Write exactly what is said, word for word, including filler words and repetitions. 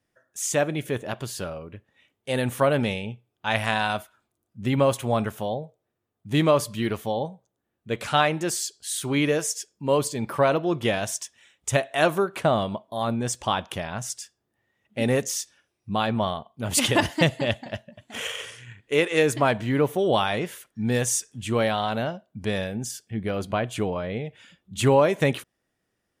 seventy-fifth episode, and in front of me, I have the most wonderful, the most beautiful, the kindest, sweetest, most incredible guest to ever come on this podcast, and it's my mom. No, I'm just kidding. It is my beautiful wife, Miss Joyanna Binns, who goes by Joy. Joy, thank you.